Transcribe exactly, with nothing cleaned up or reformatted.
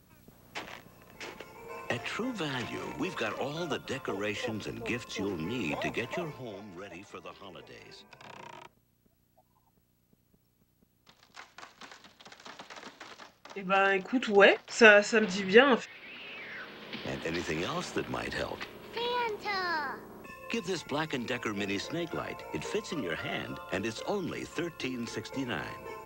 At True Value, we've got all the decorations and gifts you'll need to get your home ready for the holidays. Eh ben, écoute, ouais, ça, ça me dit bien. And anything else that might help. Santa! Give this Black and Decker Mini Snake Light. It fits in your hand, and it's only thirteen sixty-nine.